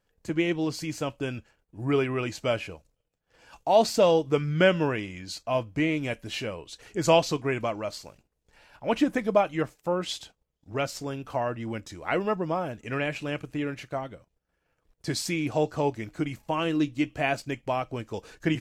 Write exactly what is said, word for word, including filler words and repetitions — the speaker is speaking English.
to be able to see something really, really special. Also, the memories of being at the shows is also great about wrestling. I want you to think about your first wrestling card you went to. I remember mine, International Amphitheater in Chicago, to see Hulk Hogan. Could he finally get past Nick Bockwinkel? Could he